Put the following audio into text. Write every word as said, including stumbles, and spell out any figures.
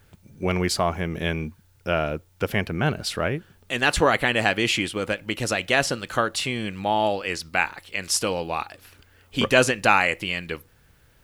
when we saw him in uh, The Phantom Menace, right? And that's where I kind of have issues with it, because I guess in the cartoon, Maul is back and still alive. He right. doesn't die at the end of